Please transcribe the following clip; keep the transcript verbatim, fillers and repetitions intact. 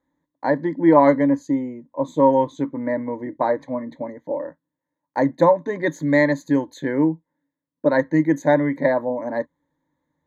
I think we are going to see a solo Superman movie by twenty twenty-four. I don't think it's Man of Steel two, but I think it's Henry Cavill, and I